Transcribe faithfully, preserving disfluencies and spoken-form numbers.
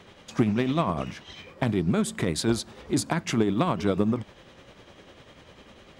extremely large, and in most cases is actually larger than the